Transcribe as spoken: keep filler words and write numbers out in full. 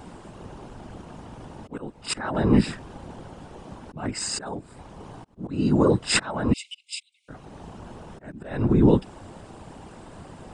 will challenge myself. We will challenge each other. And then we will